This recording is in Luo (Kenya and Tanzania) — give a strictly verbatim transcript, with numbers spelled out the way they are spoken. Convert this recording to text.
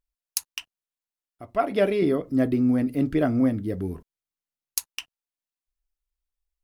Apar gi ariyo nyadi ng'wen en piero ang'wen gi aboro.